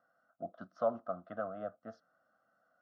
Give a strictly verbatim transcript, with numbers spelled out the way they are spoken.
وبتتسلطن كده وهي بتسمع.